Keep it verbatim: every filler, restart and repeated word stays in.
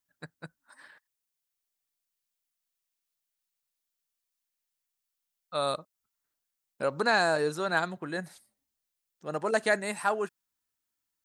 اه، ربنا يرزقنا يا عم كلنا. وانا بقول لك يعني ايه، حوش.